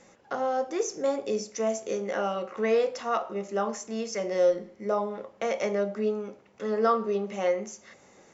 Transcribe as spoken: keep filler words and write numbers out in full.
Uh, this man is dressed in a grey top with long sleeves and a long and, and a green and a long green pants